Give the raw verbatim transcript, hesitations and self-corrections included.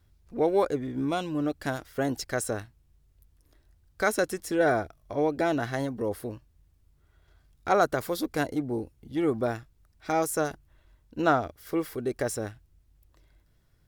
wɔwɔ abibiman mu no ka French kasa. Kasa titiri a ɔwɔ Ghana ha yɛ Borɔfo. Alatafo so ka Igbo, Yoruba, Hausa na Fulfulde kasa.